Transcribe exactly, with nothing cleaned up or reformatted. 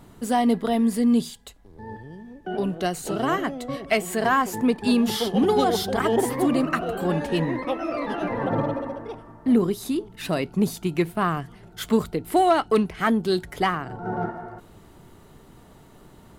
seine Bremse nicht. Und das Rad, es rast mit ihm schnurstracks zu dem Abgrund hin. Lurchi scheut nicht die Gefahr, spurtet vor und handelt klar.